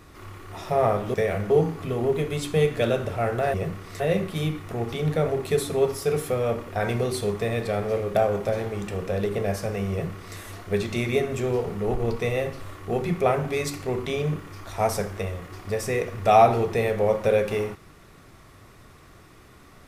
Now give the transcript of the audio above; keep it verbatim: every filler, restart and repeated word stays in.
हाँ, लोग लोगों के बीच में एक गलत धारणा है कि प्रोटीन का मुख्य स्रोत सिर्फ एनिमल्स होते हैं, जानवर होता होता है, मीट होता है, लेकिन ऐसा नहीं है। वेजिटेरियन जो लोग होते हैं वो भी प्लांट बेस्ड प्रोटीन खा सकते हैं, जैसे दाल होते हैं बहुत तरह के,